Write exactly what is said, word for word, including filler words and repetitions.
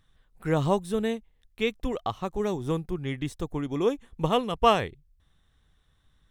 গ্ৰাহকজনে কে'কটোৰ আশা কৰা ওজনটো নিৰ্দিষ্ট কৰিবলৈ ভাল নাপায়।